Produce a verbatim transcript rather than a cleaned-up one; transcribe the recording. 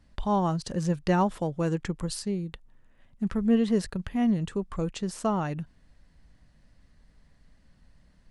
paused as if doubtful whether to proceed, and permitted his companion to approach his side.